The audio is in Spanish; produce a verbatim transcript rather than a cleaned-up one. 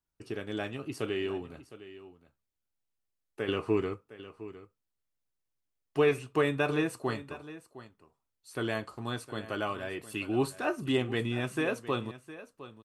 cualquiera en el año y solo he ido una. Te lo juro, te lo juro. Pues pueden darle descuento. Se le dan como descuento a la hora de ir. Si gustas, bienvenida seas, podemos